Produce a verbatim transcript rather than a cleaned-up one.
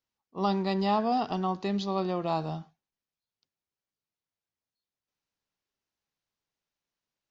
L'enganyava en el temps de la llaurada.